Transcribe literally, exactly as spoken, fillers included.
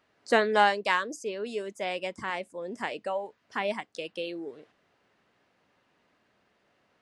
盡量減少要借嘅貸款提高批核嘅機會